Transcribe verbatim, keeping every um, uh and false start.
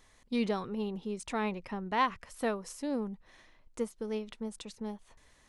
You don't mean he's trying to come back so soon, disbelieved Mister Smith.